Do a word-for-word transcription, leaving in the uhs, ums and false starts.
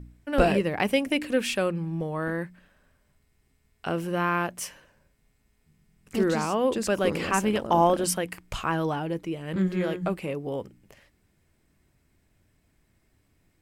I don't know but, either. I think they could have shown more of that throughout, just, just but like having it all bit. just like pile out at the end, mm-hmm. you're like, okay, well,